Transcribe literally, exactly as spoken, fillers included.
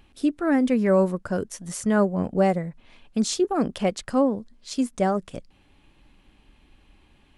Keep her under your overcoat so the snow won't wet her, and she won't catch cold. She's delicate.